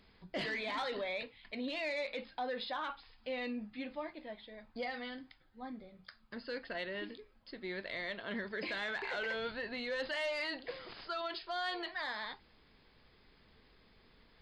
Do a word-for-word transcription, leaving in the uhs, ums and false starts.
dirty alleyway, and here it's other shops and beautiful architecture. Yeah, man. London. I'm so excited to be with Erin on her first time out of the U S A. It's so much fun.